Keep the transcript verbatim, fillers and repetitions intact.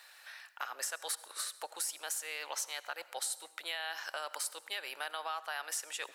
A my se pokusíme si vlastně tady postupně, postupně vyjmenovat a já myslím, že